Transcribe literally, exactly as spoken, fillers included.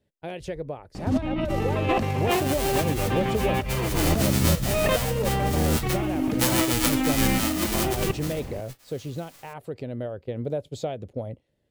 I gotta check a box. How about, how about, what's a woman? Anyway, what's a woman? She's not African-American. She's from uh, Jamaica, so she's not African-American, but that's beside the point.